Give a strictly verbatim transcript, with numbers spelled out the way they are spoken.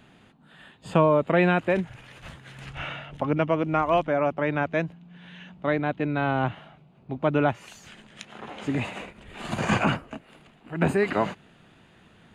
So try natin. Pagod na pagod na ako, pero try natin. Try natin na magpadulas. Sige. For the sake of